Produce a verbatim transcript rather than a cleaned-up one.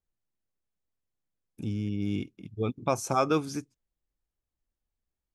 E, e o ano passado eu visitei.